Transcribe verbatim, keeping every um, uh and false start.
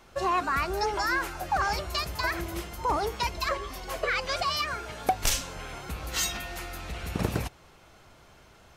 쟤 맞는 거 본 떴다. 본 떴다. 봐주세요.